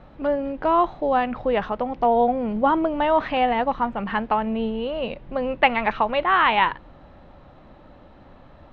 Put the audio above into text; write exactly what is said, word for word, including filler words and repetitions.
มึงก็ควรคุยกับเขาตรงๆว่ามึงไม่โอเคแล้วกับความสัมพันธ์ตอนนี้มึงแต่งงานกับเขาไม่ได้อ่ะ